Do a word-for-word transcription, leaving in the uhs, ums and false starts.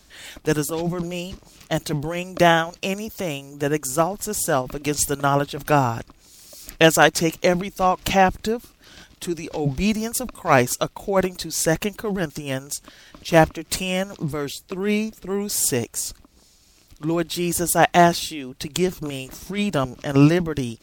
that is over me, and to bring down anything that exalts itself against the knowledge of God, as I take every thought captive to the obedience of Christ, according to Second Corinthians chapter ten, verse three through six. Lord Jesus, I ask you to give me freedom and liberty